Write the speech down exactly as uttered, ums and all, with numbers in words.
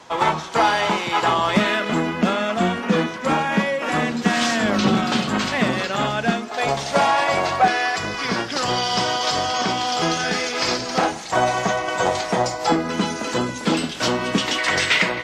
Straight I am, along the straight and narrow, and I don't think straight back to crime.